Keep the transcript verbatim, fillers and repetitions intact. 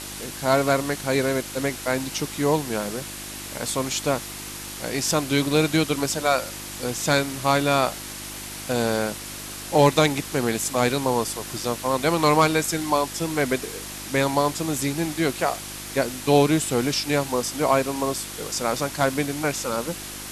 e, karar vermek, hayır evet demek bence çok iyi olmuyor abi. Yani sonuçta e, insan duyguları diyordur mesela, e, sen hala e, oradan gitmemelisin, ayrılmamalısın o kızdan falan diyor. Ama normalde senin mantığın ve bede- benim mantığının, zihnin diyor ki ya doğruyu söyle, şunu yapmalısın diyor, ayrılmalısın diyor. Mesela sen kalbini dinlersen abi,